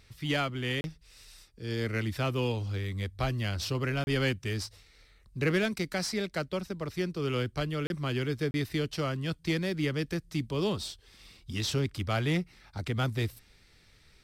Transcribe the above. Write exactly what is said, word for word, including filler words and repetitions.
fiable eh, realizado en España sobre la diabetes revelan que casi el catorce por ciento de los españoles mayores de dieciocho años tiene diabetes tipo dos y eso equivale a que más de